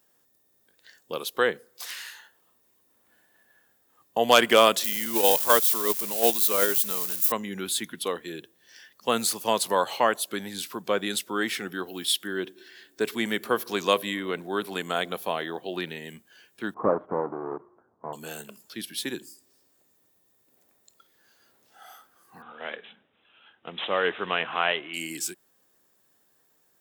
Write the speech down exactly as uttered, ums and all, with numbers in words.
Let us pray. Almighty God, to you all hearts are open, all desires known, and from you no secrets are hid. Cleanse the thoughts of our hearts by the inspiration of your Holy Spirit, that we may perfectly love you and worthily magnify your holy name, through Christ our Lord. Amen. Please be seated. All right. I'm sorry for my high E's.